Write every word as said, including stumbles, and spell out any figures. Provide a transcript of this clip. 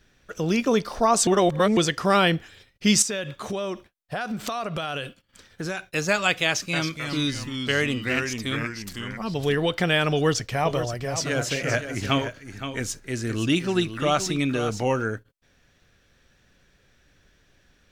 illegally crossing was a crime, he said, quote, hadn't thought about it. Is that is that like asking him asking who's, who's buried in Grant's tomb? tomb? Probably. Or what kind of animal wears a cowbell, I guess. Yes, yes, yes, you know, you know, is, is illegally crossing into the border